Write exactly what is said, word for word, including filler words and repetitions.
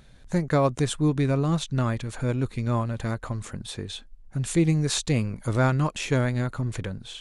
Thank God this will be the last night of her looking on at our conferences, and feeling the sting of our not showing our confidence.